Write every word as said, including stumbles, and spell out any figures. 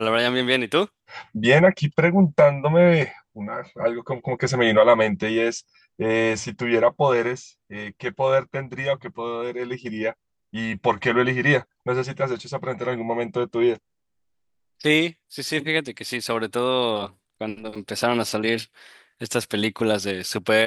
Hola, Brian, bien, bien. ¿Y tú? Bien, aquí preguntándome una, algo como, como que se me vino a la mente y es, eh, si tuviera poderes, eh, ¿qué poder tendría o qué poder elegiría y por qué lo elegiría? No sé si te has hecho esa pregunta en algún momento de tu vida. Sí, sí, sí, fíjate que sí, sobre todo cuando empezaron a salir estas películas de